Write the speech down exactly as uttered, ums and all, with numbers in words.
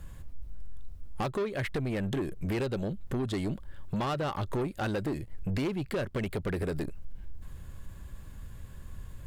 அகோய் அஷ்டமி அன்று விரதமும் பூஜையும் மாதா அகோய் அல்லது தேவிக்கு அர்ப்பணிக்கப்படுகிறது.